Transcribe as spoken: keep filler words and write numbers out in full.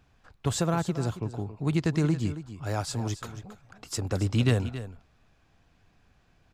To se vrátíte za chvilku, uvidíte ty lidi. A já jsem mu říkal, teď jsem tady týden.